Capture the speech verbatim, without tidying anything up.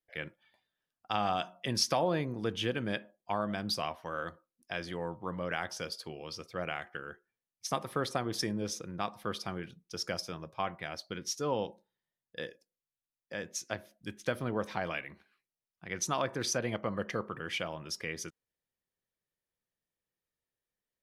second. Uh, installing legitimate R M M software as your remote access tool as a threat actor. It's not the first time we've seen this, and not the first time we've discussed it on the podcast, but it's still, it, it's I've, it's definitely worth highlighting. Like, it's not like they're setting up a interpreter shell in this case. It's